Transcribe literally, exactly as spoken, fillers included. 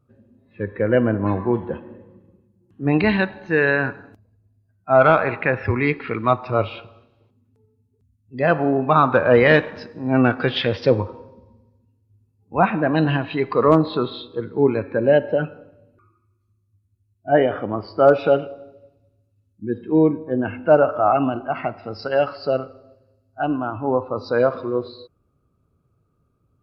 في الكلام الموجود ده. من جهة آراء الكاثوليك في المطهر جابوا بعض آيات نناقشها سوا. واحدة منها في كورنثوس الأولى ثلاثة آية خمستاشر بتقول: إن احترق عمل أحد فسيخسر، أما هو فسيخلص